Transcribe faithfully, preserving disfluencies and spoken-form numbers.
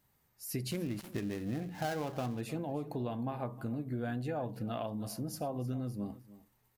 Seçim listelerinin her vatandaşın oy kullanma hakkını güvence altına almasını sağladınız mı?